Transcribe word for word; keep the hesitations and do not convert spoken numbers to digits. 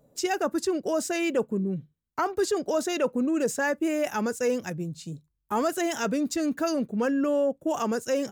Ci aka fi cin ƙosai da kunu. An fi cin ƙosai da kunu da safe a matsayin abinci, a matsayin abincin karin kumallo ko a matsayin